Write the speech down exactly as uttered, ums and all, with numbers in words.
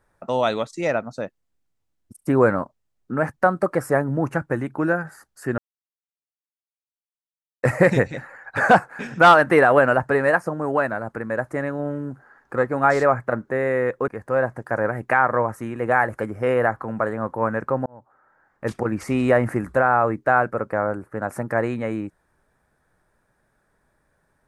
o algo así era, no sé. Sí, bueno, no es tanto que sean muchas películas, sino... No, mentira. Bueno, las primeras son muy buenas. Las primeras tienen un, creo que un aire bastante... Uy, que esto de las carreras de carros así legales, callejeras, con Brian O'Connor como el policía infiltrado y tal, pero que al final se encariña y